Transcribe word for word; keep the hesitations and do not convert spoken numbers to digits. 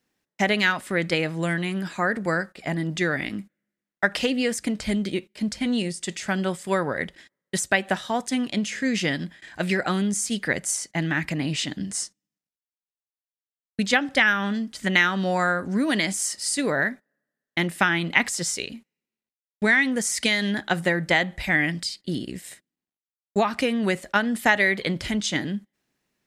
Heading out for a day of learning, hard work, and enduring, Arcavios continu- continues to trundle forward, despite the halting intrusion of your own secrets and machinations. We jump down to the now more ruinous sewer and find Ecstasy, wearing the skin of their dead parent, Eve, walking with unfettered intention